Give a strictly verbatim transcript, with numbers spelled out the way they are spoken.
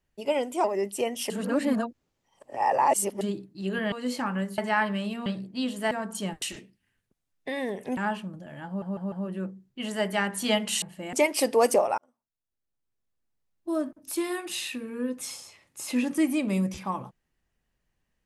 一个人跳我就坚持不出去都是都来拉稀。是一个人，我就想着在家里面，因为一直在要减脂嗯，啊什么的，然后后后后就一直在家坚持肥。坚持多久了？我坚持其其实最近没有跳了。